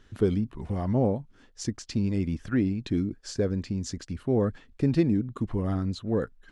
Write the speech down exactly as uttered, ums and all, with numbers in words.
Philippe Rameau, sixteen eighty-three to seventeen sixty-four, continued Couperin's work.